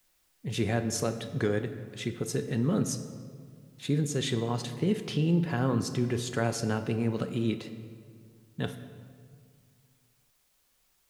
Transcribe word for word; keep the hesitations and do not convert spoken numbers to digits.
and she hadn't slept good. She puts it in months. She even says she lost fifteen pounds due to stress and not being able to eat. Now,